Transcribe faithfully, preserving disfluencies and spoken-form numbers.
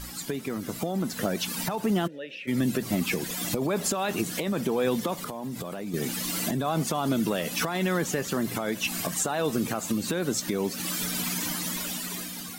speaker and performance coach, helping unleash human potential. Her website is emma doyle dot com dot a u. And I'm Simon Blair, trainer, assessor and coach of sales and customer service skills.